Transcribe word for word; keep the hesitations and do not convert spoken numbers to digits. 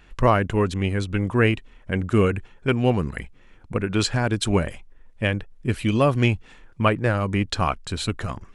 Pride towards me has been great and good and womanly, but it has had its way, and, if you love me, might now be taught to succumb.